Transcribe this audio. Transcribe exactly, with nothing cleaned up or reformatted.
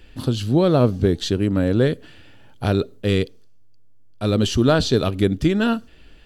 חשבו עליו בהקשרים האלה, על, על המשולש של ארגנטינה,